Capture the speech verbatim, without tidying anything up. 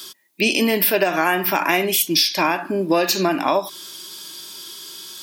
Wie in den föderalen Vereinigten Staaten wollte man auch